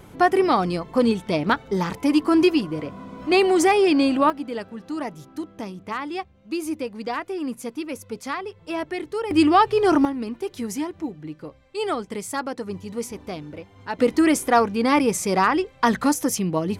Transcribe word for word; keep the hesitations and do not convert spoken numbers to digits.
Patrimonio con il tema L'arte di condividere. Nei musei e nei luoghi della cultura di tutta Italia, visite guidate, iniziative speciali e aperture di luoghi normalmente chiusi al pubblico. Inoltre sabato ventidue settembre, aperture straordinarie serali al costo simbolico